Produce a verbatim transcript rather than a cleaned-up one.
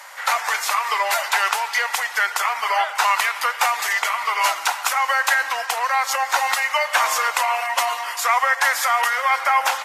Pensándolo, llevo tiempo intentándolo, mami estoy dando y dándolo. Sabe que tu corazón conmigo te hace bam bam, sabe que esa beba está buscando.